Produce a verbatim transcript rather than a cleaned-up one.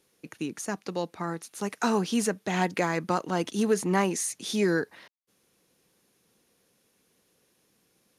like the acceptable parts. It's like, oh, he's a bad guy, but like he was nice here.